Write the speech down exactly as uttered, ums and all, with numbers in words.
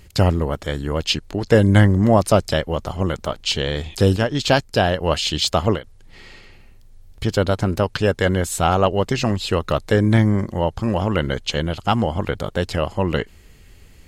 cho lúaแต่ยัวจีปูแต่หนึ่งมั่วจะใจอวดต่อหัวเลยต่อเจใจยาอีชัดใจอวดสีต่อหัวเลยพิจารณาทันเท่าเคลียร์แต่เนื้อสาเราอวดที่ทรงชัวก็แต่หนึ่งอวดพังหัวหัวเลยเจเนื้อกล้ามหัวหัวเลยต่อแต่เชื่อหัวเลย